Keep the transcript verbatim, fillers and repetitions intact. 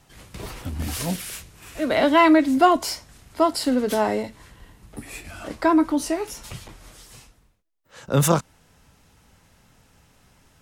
Dat ben ik wel. Reimert, wat? Wat zullen we draaien? Ja. Kamerconcert? Een vraag.